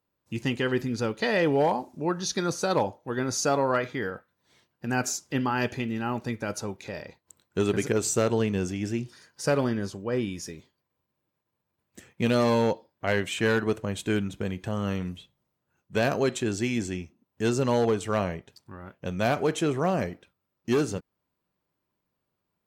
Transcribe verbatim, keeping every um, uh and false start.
You think everything's okay. Well, we're just going to settle. We're going to settle right here. And that's, in my opinion, I don't think that's okay. Is it because it, settling is easy? Settling is way easy. You know, I've shared with my students many times, that which is easy isn't always right. Right. And that which is right isn't.